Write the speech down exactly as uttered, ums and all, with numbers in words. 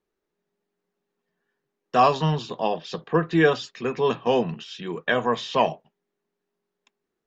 Dozens of the prettiest little homes you ever saw.